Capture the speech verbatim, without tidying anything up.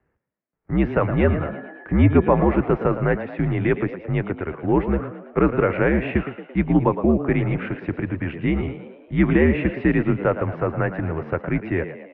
Несомненно, книга поможет осознать всю нелепость некоторых ложных, раздражающих и глубоко укоренившихся предубеждений, являющихся результатом сознательного сокрытия